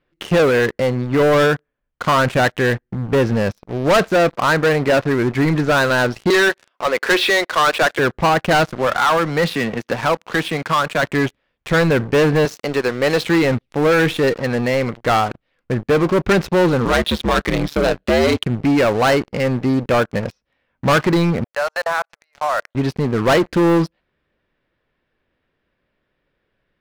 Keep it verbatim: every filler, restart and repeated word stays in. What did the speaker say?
killer in your contractor business. What's up? I'm Brandon Guthrie with Dream Design Labs here on the Christian Contractor Podcast, where our mission is to help Christian contractors turn their business into their ministry and flourish it in the name of God with biblical principles and righteous marketing so that they can be a light in the darkness. Marketing doesn't have to be hard. You just need the right tools